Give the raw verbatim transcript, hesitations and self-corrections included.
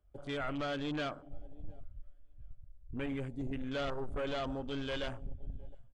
في أعمالنا من يهده الله فلا مضل له